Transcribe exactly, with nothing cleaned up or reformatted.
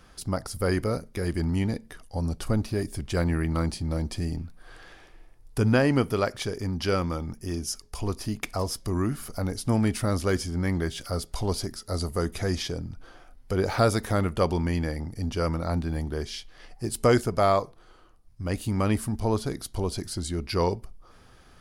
Max Weber gave in Munich on the twenty-eighth of January nineteen nineteen. The name of the lecture in German is Politik als Beruf, and it's normally translated in English as Politics as a Vocation, but it has a kind of double meaning in German and in English. It's both about making money from politics, politics as your job,